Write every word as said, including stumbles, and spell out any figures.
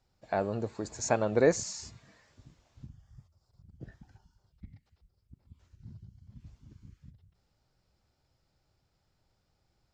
¿A dónde fuiste? ¿San Andrés?